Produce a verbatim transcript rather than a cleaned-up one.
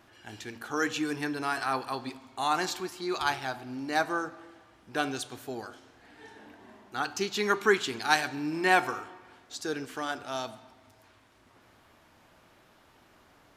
and to encourage you in him tonight. I'll, I'll be honest with you, I have never done this before. Not teaching or preaching. I have never stood in front of